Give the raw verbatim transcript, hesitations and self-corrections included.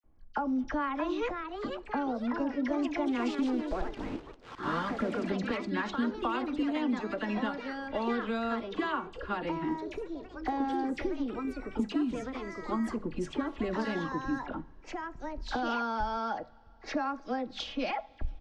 Care है ककरगंज का national park. हाँ, ककरगंज का एक नेशनल पार्क भी है, मुझे पता नहीं था। और क्या खा रहे हैं? कुकीज। कौन से कुकीज? क्या फ्लेवर है इन कुकीज का? Chocolate chip.